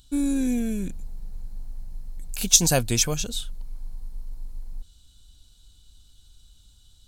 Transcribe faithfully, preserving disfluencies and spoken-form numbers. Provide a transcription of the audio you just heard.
Do kitchens have dishwashers?